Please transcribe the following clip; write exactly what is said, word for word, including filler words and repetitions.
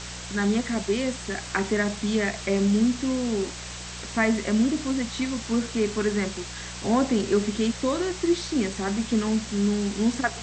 Na minha cabeça, a terapia é muito faz é muito positivo porque, por exemplo, ontem eu fiquei toda tristinha, sabe? Que não, não, não sabia